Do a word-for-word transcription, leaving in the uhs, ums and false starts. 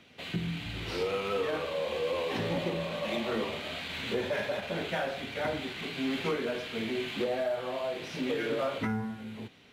Yeah. When a car's good going, you just put the recording, that's brilliant. Yeah, right.